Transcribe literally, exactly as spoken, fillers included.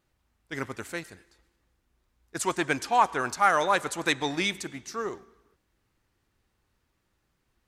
They're going to put their faith in it. It's what they've been taught their entire life. It's what they believe to be true.